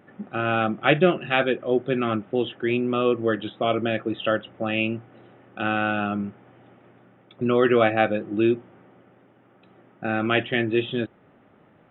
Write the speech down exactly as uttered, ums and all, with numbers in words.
Um, I don't have it open on full screen mode where it just automatically starts playing, um, nor do I have it loop. Uh, my transition is